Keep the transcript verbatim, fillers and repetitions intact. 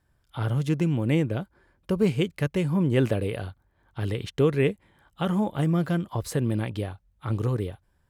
ᱟᱨᱦᱚᱸ ᱡᱩᱫᱤᱢ ᱢᱚᱱᱮᱭᱮᱫᱟ ᱛᱚᱵᱮ ᱦᱮᱡ ᱠᱟᱛᱮ ᱦᱚᱸᱢ ᱧᱮᱞ ᱫᱟᱲᱮᱭᱟᱜᱼᱟ ᱾ ᱟᱞᱮ ᱥᱴᱳᱨ ᱨᱮ ᱟᱨᱦᱚᱸ ᱟᱭᱢᱟᱜᱟᱱ ᱚᱯᱥᱚᱱ ᱢᱮᱱᱟᱜ ᱜᱮᱭᱟ ᱟᱸᱜᱨᱚᱯ ᱨᱮᱭᱟᱜ ᱾